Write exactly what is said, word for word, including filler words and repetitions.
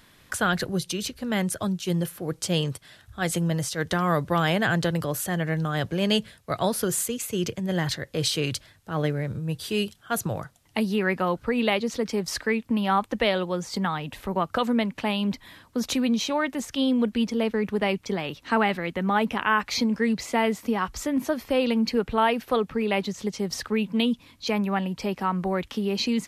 Act was due to commence on June the fourteenth. Housing Minister Darragh O'Brien and Donegal Senator Niall Blaney were also C C'd in the letter issued. Valerie McHugh has more. A year ago, pre-legislative scrutiny of the bill was denied for what government claimed was to ensure the scheme would be delivered without delay. However, the Micah Action Group says the absence of failing to apply full pre-legislative scrutiny, genuinely take on board key issues